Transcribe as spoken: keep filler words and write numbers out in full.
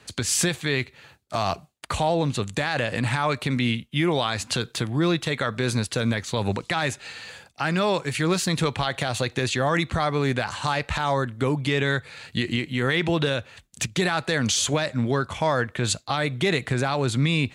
specific uh, columns of data and how it can be utilized to, to really take our business to the next level. But guys, I know if you're listening to a podcast like this, you're already probably that high-powered go-getter. You, you, you're able to, to get out there and sweat and work hard, because I get it, because that was me.